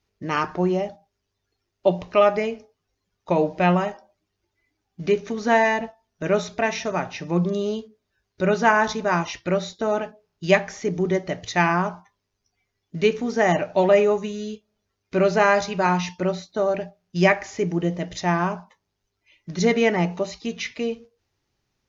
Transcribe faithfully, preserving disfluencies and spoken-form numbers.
nápoje, obklady, koupele, difuzér, rozprašovač vodní, prozáří váš prostor, jak si budete přát, difuzér olejový, prozáří váš prostor, jak si budete přát, dřevěné kostičky,